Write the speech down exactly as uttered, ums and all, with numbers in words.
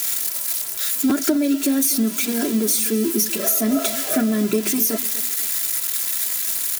North America's nuclear industry is exempt from mandatory certification.